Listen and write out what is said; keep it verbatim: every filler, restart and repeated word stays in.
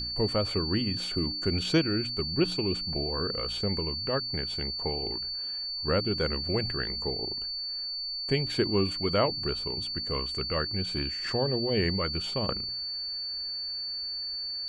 Professor Rees, who considers the bristleless boar a symbol of darkness and cold, rather than of wintering cold, thinks it was without bristles because the darkness is shorn away by the sun.